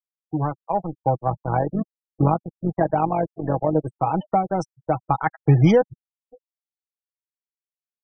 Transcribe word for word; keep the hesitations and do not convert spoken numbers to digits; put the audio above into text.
du hast auch einen Vortrag gehalten. Du hattest mich ja damals in der Rolle des Veranstalters, ich sag mal, akquiriert.